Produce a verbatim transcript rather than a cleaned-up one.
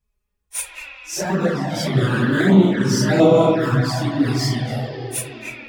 saba ishirini na nane ni sawa na hamsini na sita.